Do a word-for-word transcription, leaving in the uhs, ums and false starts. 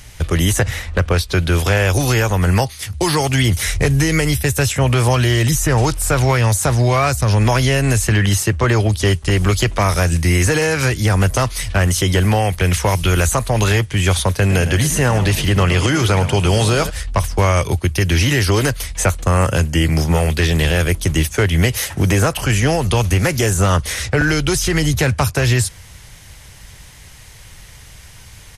La police, la Poste devrait rouvrir normalement aujourd'hui. Des manifestations devant les lycées en Haute-Savoie et en Savoie. À Saint-Jean-de-Maurienne, c'est le lycée Paul Héroux qui a été bloqué par des élèves hier matin. À Annecy également, en pleine foire de la Saint-André, plusieurs centaines de lycéens ont défilé dans les rues aux alentours de onze heures, parfois aux côtés de gilets jaunes. Certains des mouvements ont dégénéré avec des feux allumés ou des intrusions dans des magasins. Le dossier médical partagé